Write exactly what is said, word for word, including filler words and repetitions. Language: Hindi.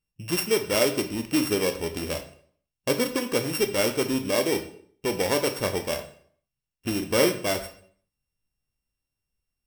जिसमें बैल के दूध की जरूरत होती है। अगर तुम कहीं से बैल का दूध ला दो तो बहुत अच्छा होगा। बीरबल बस